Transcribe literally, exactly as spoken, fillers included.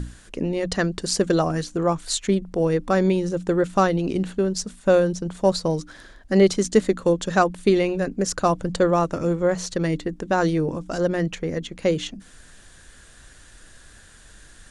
in the attempt to civilize the rough street boy by means of the refining influence of ferns and fossils, and it is difficult to help feeling that Miss Carpenter rather overestimated the value of elementary education.